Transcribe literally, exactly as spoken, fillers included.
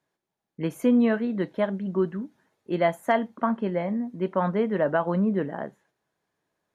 Les seigneuries de Kerbie-Godoux et La Salpeinquélen dépendaient de la baronnie de Laz.